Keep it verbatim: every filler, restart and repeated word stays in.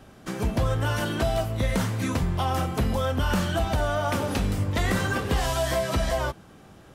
The one I love, yeah, you are the one I love.